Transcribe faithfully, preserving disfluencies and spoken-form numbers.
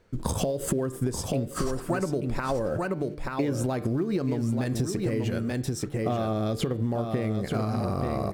call forth this call incredible forth this power incredible power is like really a momentous like really occasion a momentous occasion uh, sort of marking uh, sort of uh, marking